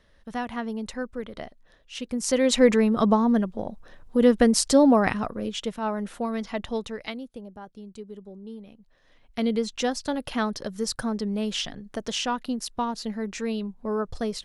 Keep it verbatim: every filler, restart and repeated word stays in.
Without having interpreted it, she considers her dream abominable, would have been still more outraged if our informant had told her anything about the indubitable meaning, and it is just on account of this condemnation that the shocking spots in her dream were replaced